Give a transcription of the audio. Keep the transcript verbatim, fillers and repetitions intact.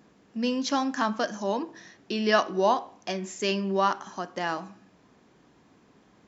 Min Chong Comfort Home Elliot Walk and Seng Wah Hotel